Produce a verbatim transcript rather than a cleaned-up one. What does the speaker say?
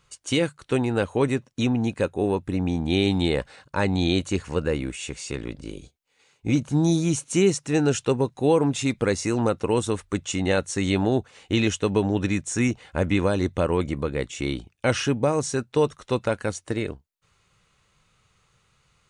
тех, кто не находит им никакого применения, а не этих выдающихся людей. Ведь неестественно, чтобы кормчий просил матросов подчиняться ему или чтобы мудрецы обивали пороги богачей. Ошибался тот, кто так острил.